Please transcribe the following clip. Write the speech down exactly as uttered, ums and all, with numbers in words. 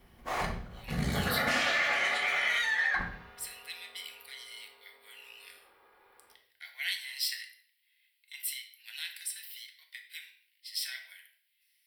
Awara yɛn hyɛ enti wɔn ankasa fi ɔpɛpɛm hyehyɛ aware.